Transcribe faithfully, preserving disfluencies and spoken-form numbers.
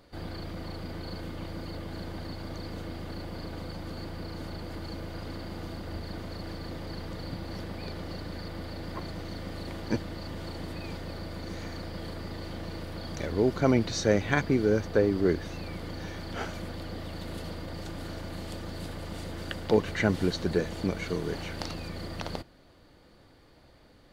They're all coming to say happy birthday, Ruth. Or to trample us to death, not sure which.